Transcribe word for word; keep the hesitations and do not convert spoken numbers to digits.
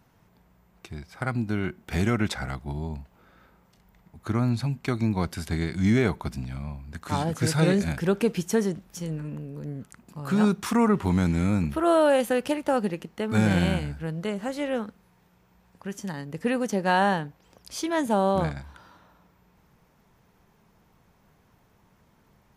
이렇게 사람들 배려를 잘하고 그런 성격인 것 같아서 되게 의외였거든요. 근데 그, 아, 그 사이 네. 그렇게 비춰지는 거예요? 그 프로를 보면은 프로에서 캐릭터가 그랬기 때문에 네. 그런데 사실은 그렇진 않은데 그리고 제가 쉬면서 네.